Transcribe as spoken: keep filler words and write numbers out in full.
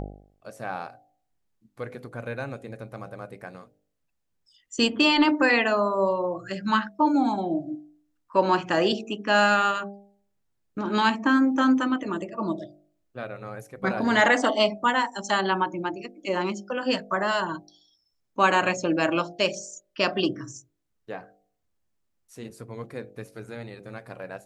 O sea, porque tu carrera no tiene tanta matemática, ¿no? Sí tiene, pero es más como, como estadística, no, no es tan tanta matemática como tal. Claro, no, es que No es para como una alguien, resol- es para, o sea, la matemática que te dan en psicología es para, para resolver los tests que aplicas. ya. Sí, supongo que después de venir de una carrera